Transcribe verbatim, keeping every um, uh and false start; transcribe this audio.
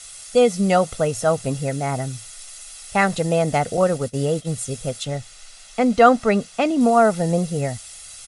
There's no place open here, madam. Countermand that order with the agency picture, and don't bring any more of them in here.